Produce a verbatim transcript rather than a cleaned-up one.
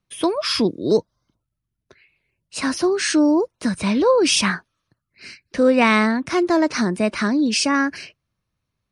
松鼠。小松鼠走在路上，突然看到了躺在躺椅上